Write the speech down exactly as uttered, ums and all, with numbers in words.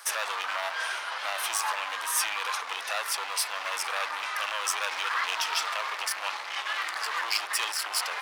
radovima na fizikalnoj medicini i rehabilitaciji, odnosno na izgradnji, na nove zgradi jednog lječilišta, tako da smo zaokružili cijeli sustav.